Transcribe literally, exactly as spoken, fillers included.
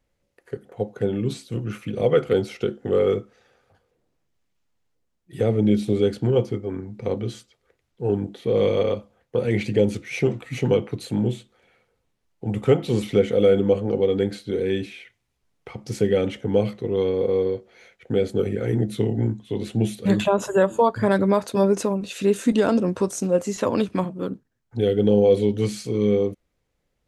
Ich habe überhaupt keine Lust, wirklich viel Arbeit reinzustecken, weil, ja, wenn du jetzt nur sechs Monate dann da bist und äh, man eigentlich die ganze Küche, Küche mal putzen muss und du könntest es vielleicht alleine machen, aber dann denkst du dir, ey, ich habe das ja gar nicht gemacht oder äh, ich bin erst neu hier eingezogen. So, das muss Ja eigentlich. klar, das hat ja vorher keiner gemacht und man will es auch nicht für die, für die anderen putzen, weil sie es ja auch nicht machen würden. Ja, genau, also das äh,